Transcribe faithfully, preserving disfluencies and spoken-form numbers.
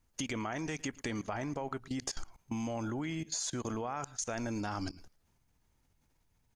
Die Gemeinde gibt dem Weinbaugebiet Montlouis-sur-Loire seinen Namen.